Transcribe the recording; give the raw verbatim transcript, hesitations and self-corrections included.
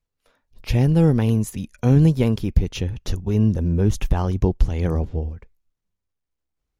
Chandler remains the only Yankee pitcher to win the Most Valuable Player award.